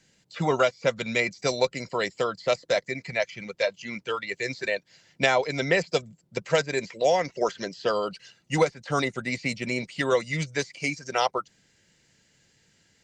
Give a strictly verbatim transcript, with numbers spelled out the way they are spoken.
Two arrests have been made, still looking for a third suspect in connection with that June thirtieth incident. Now, in the midst of the president's law enforcement surge, U S Attorney for D C Jeanine Pirro used this case as an opportunity